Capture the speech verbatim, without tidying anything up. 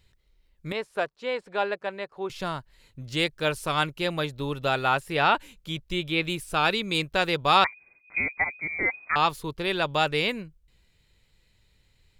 में सच्चैं इस गल्ला कन्नै खुश आं जे करसानके मजदूर दल आसेआ कीती गेदी सारी मेह्‌नता दे बाद साफ-सुथरे लब्भा दे न।